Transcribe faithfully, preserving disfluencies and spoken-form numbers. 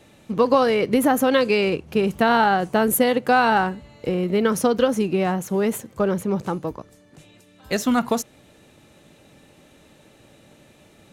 Un poco de, de esa zona que, que está tan cerca eh, de nosotros y que a su vez conocemos tan poco. Es una cosa